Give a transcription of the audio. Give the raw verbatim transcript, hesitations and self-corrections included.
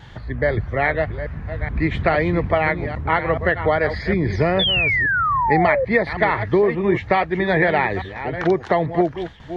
Cibele Fraga, que está indo para a agropecuária Cinzã, em Matias Cardoso, no estado de Minas Gerais. O ponto está um pouco